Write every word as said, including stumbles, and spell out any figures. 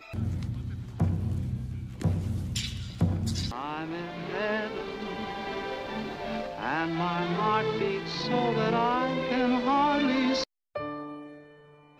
I'm in heaven, and my heart beats so that I can hardly